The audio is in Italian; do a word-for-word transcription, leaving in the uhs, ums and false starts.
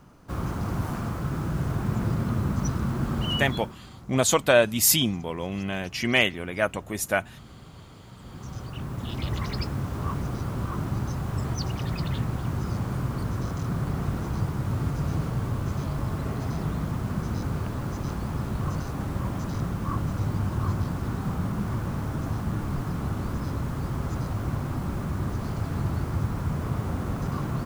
Tempo una sorta di simbolo, un cimelio legato a questa